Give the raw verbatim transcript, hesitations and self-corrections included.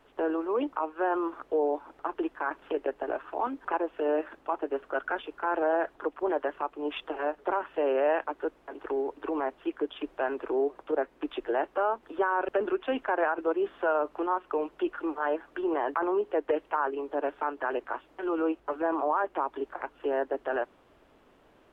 stelului. Avem o aplicație de telefon care se poate descărca și care propune de fapt niște trasee atât pentru drumeții cât și pentru ture bicicletă. Iar pentru cei care ar dori să cunoască un pic mai bine anumite detalii interesante ale castelului, avem o altă aplicație de telefon